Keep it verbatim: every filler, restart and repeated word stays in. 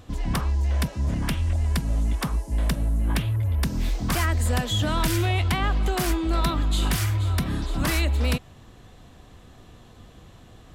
Как зажжем мы эту ночь в ритме.